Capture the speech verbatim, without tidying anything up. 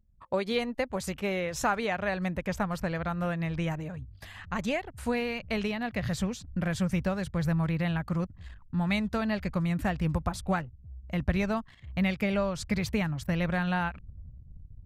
oyente, pues sí que sabía realmente que estamos celebrando en el día de hoy. Ayer fue el día en el que Jesús resucitó después de morir en la cruz, momento en el que comienza el tiempo pascual, el periodo en el que los cristianos celebran la